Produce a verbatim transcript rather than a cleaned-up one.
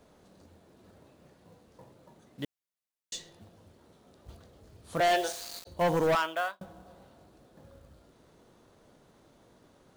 Friends of Rwanda,